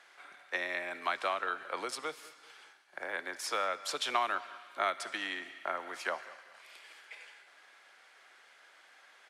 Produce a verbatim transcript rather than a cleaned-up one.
and my daughter Elizabeth, and it's uh, such an honor uh, to be uh, with y'all.